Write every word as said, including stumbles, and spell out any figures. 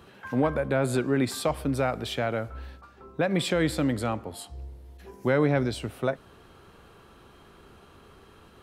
And what that does is it really softens out the shadow. Let me show you some examples. Where we have this reflect,